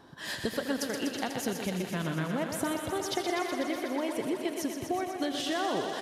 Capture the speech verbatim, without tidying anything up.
The footnotes for each episode can be found on our website. Plus, check it out for the different ways that you can support the show.